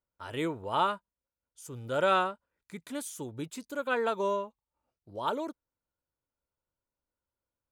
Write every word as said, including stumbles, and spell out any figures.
आरे व्वा! सुंदरा, कितलें सोबीत चित्र काडलां गो! वालोर